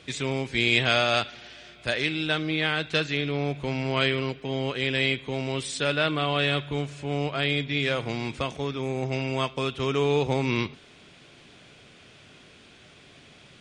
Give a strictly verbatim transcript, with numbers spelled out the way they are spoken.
فيها فإن لم يعتزلوكم ويلقوا إليكم السلم ويكفوا أيديهم فخذوهم واقتلوهم